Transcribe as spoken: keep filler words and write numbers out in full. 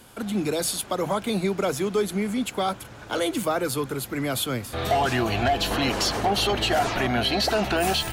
de ingressos para o Rock in Rio Brasil dois mil e vinte e quatro, além de várias outras premiações. Oreo e Netflix vão sortear prêmios instantâneos